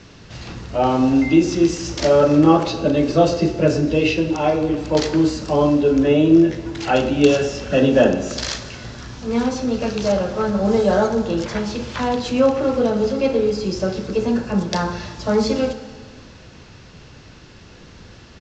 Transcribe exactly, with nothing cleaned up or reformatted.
Um, this is uh, not an exhaustive presentation. I will focus on the main ideas and events. 안녕하십니까 기자 여러분. 오늘 여러분께 이천십팔 주요 프로그램을 소개해드릴 수 있어 기쁘게 생각합니다. 전시를